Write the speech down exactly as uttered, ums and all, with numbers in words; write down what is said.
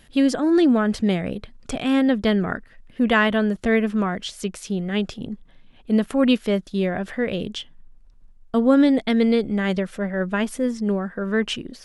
He was only once married, to Anne of Denmark, who died on the third of March, sixteen nineteen, in the forty-fifth year of her age, a woman eminent neither for her vices nor her virtues.